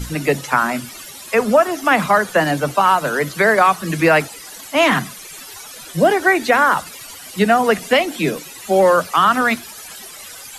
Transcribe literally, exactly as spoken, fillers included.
a good time. It, what is my heart then as a father? It's very often to be like, man, what a great job. You know, like, thank you for honoring